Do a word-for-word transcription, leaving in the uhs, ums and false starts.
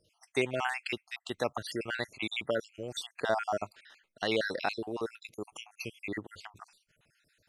tema que te, que te apasiona escribir para música? ¿Hay algo que te gusta escribir, por ejemplo?